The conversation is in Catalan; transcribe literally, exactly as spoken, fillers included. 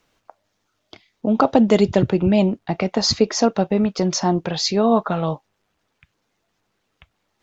Un cop adherit el pigment, aquest es fixa al paper mitjançant pressió o calor.